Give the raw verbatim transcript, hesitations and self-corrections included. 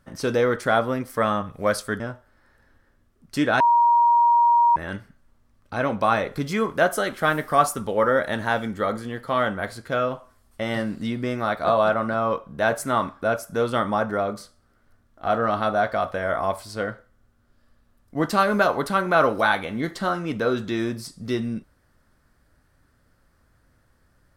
So they were traveling from West Virginia. Dude, I man, I don't buy it. Could you? That's like trying to cross the border and having drugs in your car in Mexico, and you being like, "Oh, I don't know. That's not. That's those aren't my drugs. I don't know how that got there, officer." We're talking about we're talking about a wagon. You're telling me those dudes didn't?